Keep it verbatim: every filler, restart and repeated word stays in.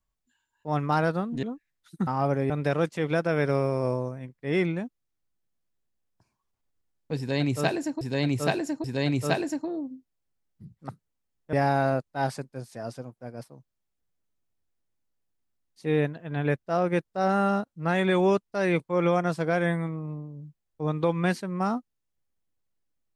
como el maratón, Ya. ¿no? No, pero es un derroche de plata, pero increíble. Pues si todavía ni sale Entonces, ese juego, si todavía ni entonces, sale ese juego, si todavía ni sale entonces, ese juego. no, ya está sentenciado a ser un fracaso. Si en, en el estado que está, nadie le gusta y el juego lo van a sacar en, como en dos meses más,